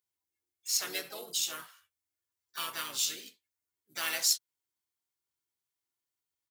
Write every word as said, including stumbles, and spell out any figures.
Ça met d'autres gens en danger dans la